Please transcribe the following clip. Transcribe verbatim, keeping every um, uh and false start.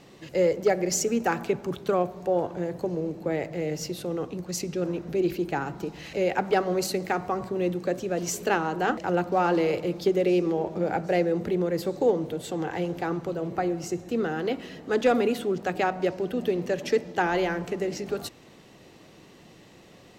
eh, di aggressività che purtroppo eh, comunque eh, si sono in questi giorni verificati. Eh, abbiamo messo in campo anche un'educativa di strada alla quale eh, chiederemo eh, a breve un primo resoconto, insomma è in campo da un paio di settimane, ma già mi risulta che abbia potuto intercettare anche delle situazioni